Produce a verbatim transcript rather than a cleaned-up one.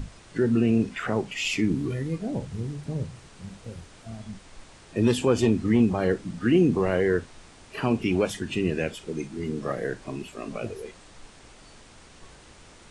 dribbling trout shoe. There you go. There you go. Okay. Um, and this was in Greenbrier, Greenbrier County, West Virginia. That's where the Greenbrier comes from, by the way.